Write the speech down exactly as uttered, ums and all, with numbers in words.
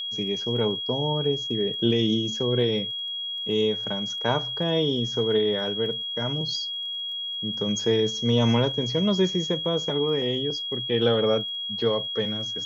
investigué sobre autores y ve- leí sobre eh, Franz Kafka y sobre Albert Camus. Entonces me llamó la atención. No sé si sepas algo de ellos, porque la verdad yo apenas